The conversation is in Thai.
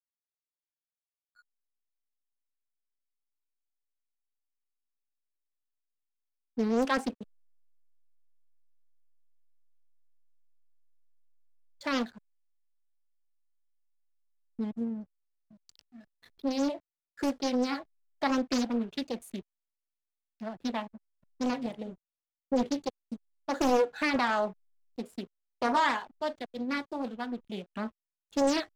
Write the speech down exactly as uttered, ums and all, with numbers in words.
อืม เก้าสิบ ใช่ค่ะ อืม ค่ะ ทีนี้ คือเกมเนี้ยการันตีมันอยู่ที่ เจ็ดสิบ สำหรับที่ร้าน ไม่ละเอียดเลย อยู่ที่ เจ็ดสิบ ก็คือ ห้า ดาว เจ็ดสิบ แต่ว่าก็จะเป็นหน้าตู้หรือว่าบิตเรตเนาะ ทีเนี้ย